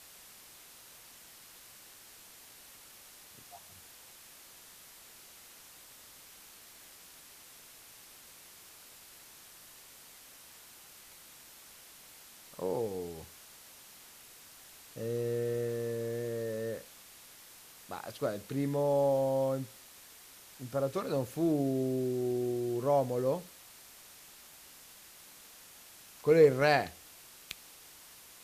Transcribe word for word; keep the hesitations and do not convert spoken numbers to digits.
Oh. E... Ma scusa, il primo imperatore non fu Romolo? Quello è il re.